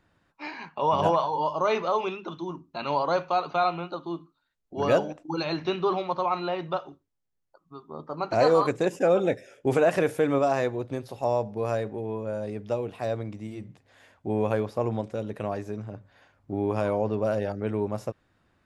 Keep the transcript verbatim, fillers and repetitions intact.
هو هو لا هو قريب قوي من اللي انت بتقوله، يعني هو قريب فعلا فعلا من اللي انت بتقوله. و- بجد. والعيلتين دول هم طبعا اللي هيتبقوا. ب- طب ما انت كده ايوه خلاص. كنت لسه اقول لك، وفي الاخر الفيلم بقى هيبقوا اتنين صحاب وهيبقوا آه، يبداوا الحياه من جديد، وهيوصلوا المنطقه اللي كانوا عايزينها، وهيقعدوا بقى يعملوا مثلا